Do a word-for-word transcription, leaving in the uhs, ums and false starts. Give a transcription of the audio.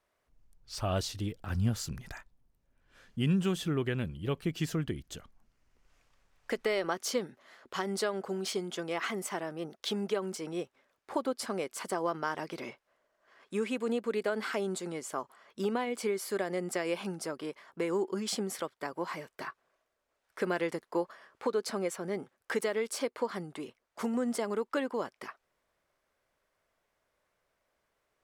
사실이 아니었습니다. 인조실록에는 이렇게 기술돼 있죠. 그때 마침 반정 공신 중에 한 사람인 김경징이 포도청에 찾아와 말하기를 유희분이 부리던 하인 중에서 이말질수라는 자의 행적이 매우 의심스럽다고 하였다. 그 말을 듣고 포도청에서는 그 자를 체포한 뒤 국문장으로 끌고 왔다.